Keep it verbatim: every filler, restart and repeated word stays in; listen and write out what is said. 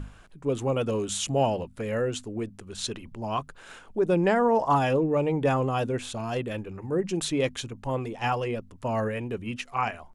It was one of those small affairs the width of a city block, with a narrow aisle running down either side and an emergency exit upon the alley at the far end of each aisle.